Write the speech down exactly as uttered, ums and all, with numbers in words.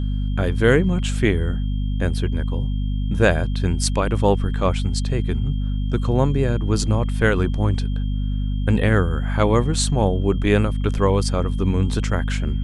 "I very much fear," answered Nicholl, "that, in spite of all precautions taken, the Columbiad was not fairly pointed. An error, however small, would be enough to throw us out of the moon's attraction."